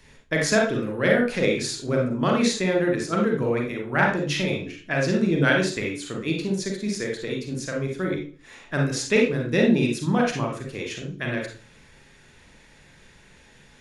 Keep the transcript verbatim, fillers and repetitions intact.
except in the rare case when the money standard is undergoing a rapid change, as in the United States from eighteen sixty-six to eighteen seventy-three, and the statement then needs much modification and